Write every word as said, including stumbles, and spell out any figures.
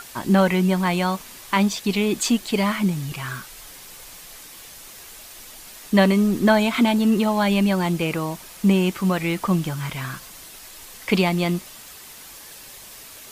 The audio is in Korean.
너를 명하여 안식일을 지키라 하느니라. 너는 너의 하나님 여호와의 명한 대로 내 부모를 공경하라. 그리하면